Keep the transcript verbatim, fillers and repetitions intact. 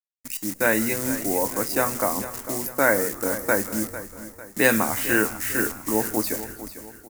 其在英国和香港出赛的赛季，练马师是罗富全。